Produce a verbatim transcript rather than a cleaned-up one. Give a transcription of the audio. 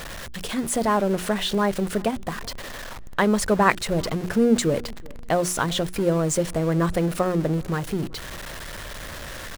I can't set out on a fresh life and forget that. I must go back to it and cling to it, else I shall feel as if there were nothing firm beneath my feet.